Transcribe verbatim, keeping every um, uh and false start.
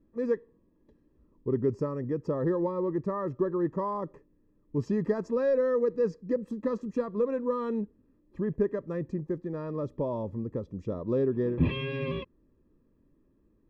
Music. What a good sounding guitar. Here at Wild Bill Guitars, Gregory Koch. We'll see you cats later with this Gibson Custom Shop limited run. Three pickup nineteen fifty-nine Les Paul from the Custom Shop. Later, Gator.